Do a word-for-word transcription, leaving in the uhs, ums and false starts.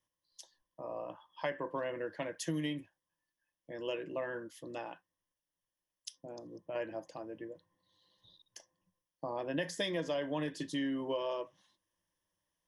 uh, hyperparameter kind of tuning and let it learn from that. Um, I didn't have time to do that. Uh, the next thing is I wanted to do uh,